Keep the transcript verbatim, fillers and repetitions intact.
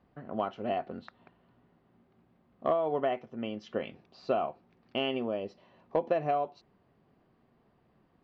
and watch what happens. Oh, we're back at the main screen. So, anyways, hope that helps.